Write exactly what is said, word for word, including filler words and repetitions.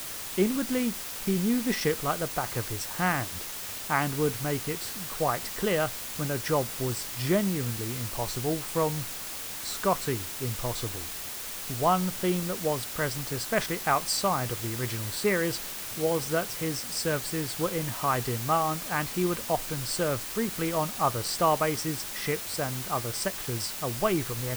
Inwardly, he knew the ship like the back of his hand, and would make it quite clear when a job was genuinely impossible from Scotty impossible. One theme that was present especially outside of the original series was that his services were in high demand, and he would often serve briefly on other starbases, ships and other sectors away from the